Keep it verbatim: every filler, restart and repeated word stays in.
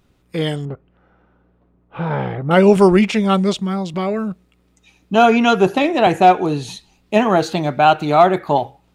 And uh, am I overreaching on this, Miles Bauer? No, you know, the thing that I thought was interesting about the article